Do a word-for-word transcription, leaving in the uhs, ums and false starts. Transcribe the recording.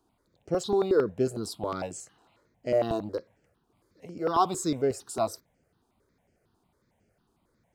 personally or business-wise, and you're obviously very successful.